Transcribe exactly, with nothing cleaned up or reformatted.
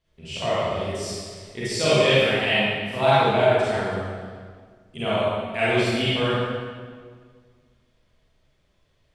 in Charlotte. Like it's it's so different, and for lack of a better term, you know, at least me,